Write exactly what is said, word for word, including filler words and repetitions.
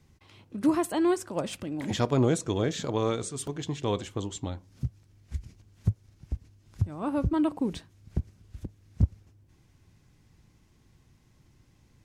Du hast ein neues Geräusch, Springo. Ich habe ein neues Geräusch, aber es ist wirklich nicht laut. Ich versuch's mal. Ja, hört man doch gut.